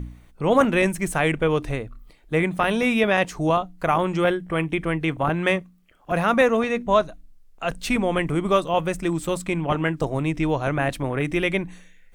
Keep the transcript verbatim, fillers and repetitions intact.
Roman Reigns की side पे वो थे। लेकिन फाइनली ये मैच हुआ crown jewel twenty twenty one में, और यहाँ पे रोहित एक बहुत अच्छी मोमेंट हुई, बिकॉज ऑब्वियसली उसोस की इन्वॉल्वमेंट तो होनी थी, वो हर मैच में हो रही थी, लेकिन